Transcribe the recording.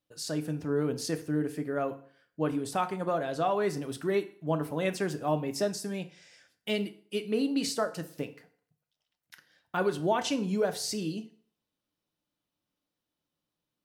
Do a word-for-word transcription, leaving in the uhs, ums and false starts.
siphon through and sift through to figure out what he was talking about, as always. And it was great, wonderful answers. It all made sense to me. And it made me start to think. I was watching U F C